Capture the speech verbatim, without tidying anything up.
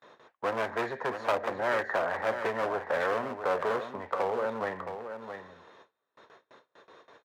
When I visited South America, I had dinner with Aaron, Douglas, Nicole, and Lehman.